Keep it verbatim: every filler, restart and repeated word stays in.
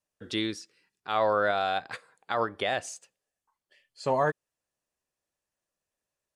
introduce our uh, our guest. So our